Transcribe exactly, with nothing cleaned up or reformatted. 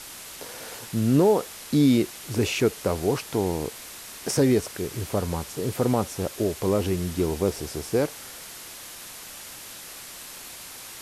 но и за счет того, что советская информация, информация о положении дел в СССР